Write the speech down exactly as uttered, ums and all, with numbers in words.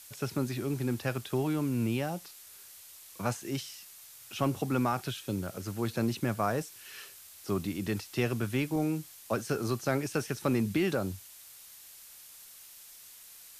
dass man sich irgendwie einem Territorium nähert, was ich schon problematisch finde. Also wo ich dann nicht mehr weiß, so die identitäre Bewegung, sozusagen ist das jetzt von den Bildern